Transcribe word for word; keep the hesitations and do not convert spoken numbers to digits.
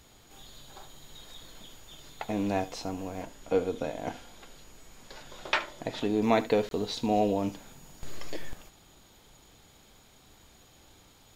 and that somewhere over there. Actually, we might go for the small one.